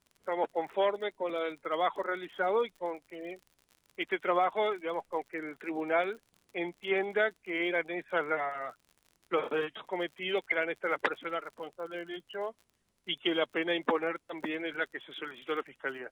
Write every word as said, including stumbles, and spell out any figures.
estamos conformes con la, el trabajo realizado y con que este trabajo, digamos, con que el tribunal entienda que eran esas la, los delitos cometidos, que eran estas las personas responsables del hecho y que la pena a imponer también es la que se solicitó a la Fiscalía.